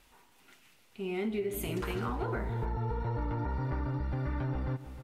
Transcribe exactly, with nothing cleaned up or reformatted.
And do the same thing all over.